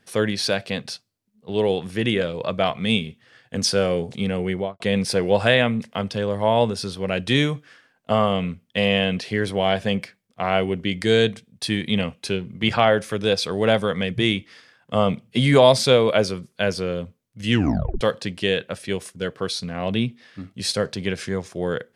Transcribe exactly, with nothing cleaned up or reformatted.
thirty second little video about me. And so, you know, we walk in and say, well, hey, I'm, I'm Taylor Hall. This is what I do. Um, and here's why I think I would be good to, you know, to be hired for this or whatever it may be. Um, you also, as a, as a viewer, start to get a feel for their personality. Mm. You start to get a feel for